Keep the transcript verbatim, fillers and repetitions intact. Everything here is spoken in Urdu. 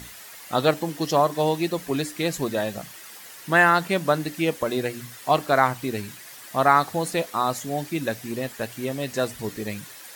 اگر تم کچھ اور کہو گی تو پولیس کیس ہو جائے گا۔ میں آنکھیں بند کیے پڑی رہی اور کراہتی رہی اور آنکھوں سے آنسوؤں کی لکیریں تکیے میں جذب ہوتی رہیں۔